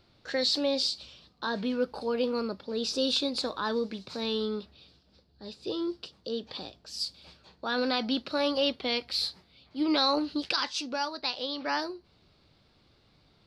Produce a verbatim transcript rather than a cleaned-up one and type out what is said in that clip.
Christmas, I'll be recording on the PlayStation, so I will be playing, I think, Apex. Why would I be playing Apex? You know, he got you, bro, with that aim, bro.